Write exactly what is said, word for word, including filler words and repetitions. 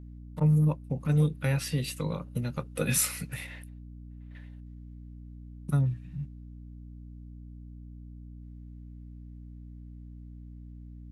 あんま他に怪しい人がいなかったですね。うん。